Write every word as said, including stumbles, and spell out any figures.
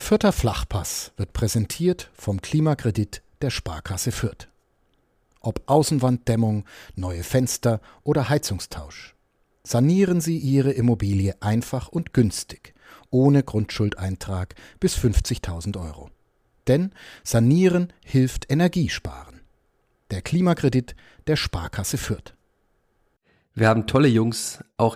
Fürther Flachpass wird präsentiert vom Klimakredit der Sparkasse Fürth. Ob Außenwanddämmung, neue Fenster oder Heizungstausch. Sanieren Sie Ihre Immobilie einfach und günstig, ohne Grundschuldeintrag bis fünfzigtausend Euro. Denn Sanieren hilft Energiesparen. Der Klimakredit der Sparkasse Fürth. Wir haben tolle Jungs auch